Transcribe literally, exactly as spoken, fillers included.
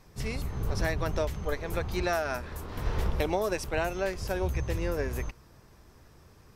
Sí, o sea, en cuanto, por ejemplo, aquí la el modo de esperarla es algo que he tenido desde que